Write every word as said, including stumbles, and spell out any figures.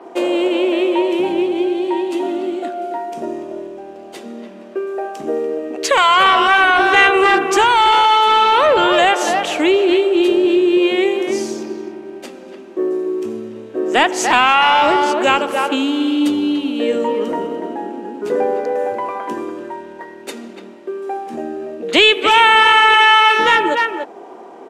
That's how it's gotta feel. Deeper than the